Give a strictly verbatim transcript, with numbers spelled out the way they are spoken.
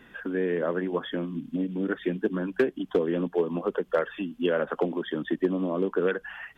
de averiguación muy muy recientemente y todavía no podemos detectar si llegar a esa conclusión, si tiene o no algo que ver